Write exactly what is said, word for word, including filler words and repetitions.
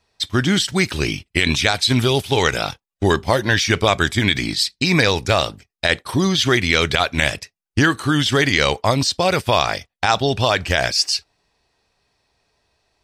It's produced weekly in Jacksonville, Florida. For partnership opportunities, email Doug at cruise radio dot net. Hear Cruise Radio on Spotify, Apple Podcasts,